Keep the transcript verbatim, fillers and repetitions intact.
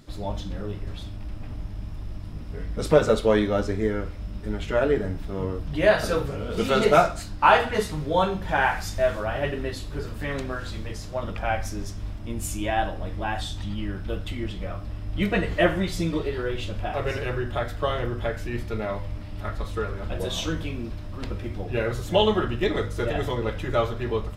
It was launched in the early years. Very good. I suppose that's why you guys are here in Australia then for yeah. So the first packs. I've missed one PAX ever. I had to miss because of a family emergency. Missed one of the PAXes in Seattle like last year, no, two years ago. You've been to every single iteration of PAX. I've been to every PAX Prime, every PAX East, and now PAX Australia. That's wow. a shrinking group of people. Yeah, it was a small number to begin with. So I yeah. think it was only like two thousand people at the